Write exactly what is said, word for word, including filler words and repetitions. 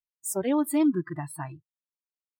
それを全部ください。